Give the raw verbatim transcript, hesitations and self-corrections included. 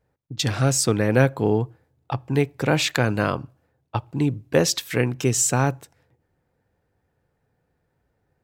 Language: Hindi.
जहां सुनैना को अपने क्रश का नाम अपनी बेस्ट फ्रेंड के साथ